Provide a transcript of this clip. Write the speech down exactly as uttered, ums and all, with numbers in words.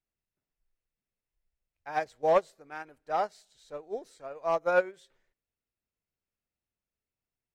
As was the man of dust, so also are those